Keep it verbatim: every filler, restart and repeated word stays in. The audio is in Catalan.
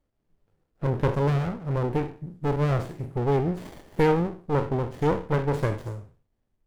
En català, amb Enric Borràs i Cubells, feu la col·lecció Plec de setze.